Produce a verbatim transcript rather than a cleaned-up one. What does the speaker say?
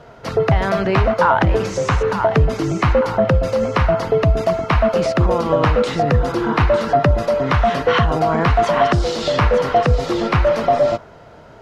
And the ice, ice, ice is cold too. Our touch, touch.